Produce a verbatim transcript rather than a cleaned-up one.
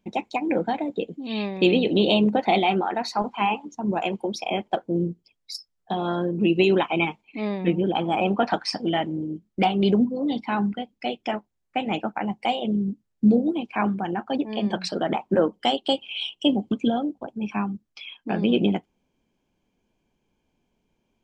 chắc chắn được hết đó chị. Ừ. Thì ví dụ như em có thể là em ở đó sáu tháng, xong rồi em cũng sẽ tự uh, review lại nè, ừ. review lại là em có thật sự là đang đi đúng hướng hay không, cái cái cái, cái này có phải là cái em muốn hay không, và nó có giúp ừ. em thật sự là đạt được cái cái cái mục đích lớn của em hay không. Rồi ừ. ví dụ như là